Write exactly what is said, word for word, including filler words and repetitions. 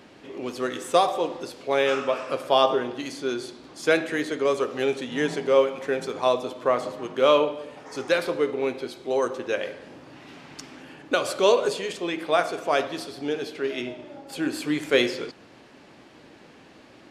It was very thoughtful, this plan by a father and Jesus centuries ago, or millions of years ago, in terms of how this process would go. So that's what we're going to explore today. Now, scholars usually classify Jesus' ministry through three phases.